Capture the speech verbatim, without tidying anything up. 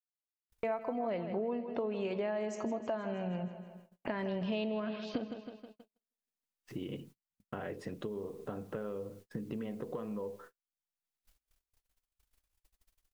lleva como del bulto y ella es como tan, tan ingenua. Sí, ay, siento tanto sentimiento cuando